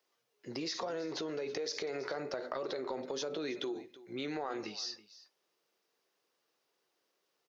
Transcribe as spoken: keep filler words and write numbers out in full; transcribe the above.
Diskoan entzun daitezkeen kantak aurten konposatu ditu, mimo handiz.